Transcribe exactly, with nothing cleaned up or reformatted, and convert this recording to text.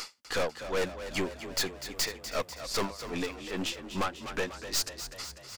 Cause when you to take up some relationship, man, been